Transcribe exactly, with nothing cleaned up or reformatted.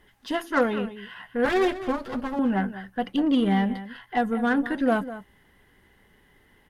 Jeffrey really pulled a boner, but in the end, everyone could love